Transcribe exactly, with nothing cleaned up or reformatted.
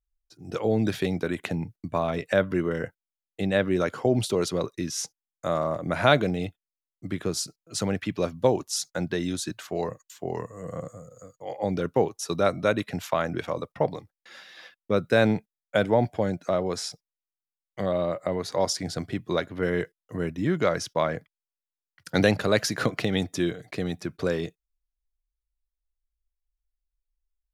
the only thing that you can buy everywhere in every like home store as well is uh, mahogany, because so many people have boats and they use it for for uh, on their boat. So that that you can find without a problem. But then at one point I was uh, I was asking some people like, where where do you guys buy? And then Calexico came into came into play.